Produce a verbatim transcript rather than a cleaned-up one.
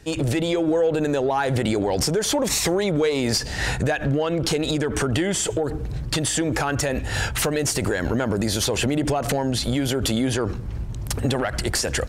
video world and in the live video world. So there's sort of three ways that one can either produce or consume content from Instagram. Remember, these are social media platforms, user to user, direct, et cetera.